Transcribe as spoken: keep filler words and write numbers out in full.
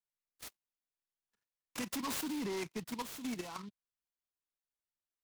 Che ti posso dire? Che ti posso dire?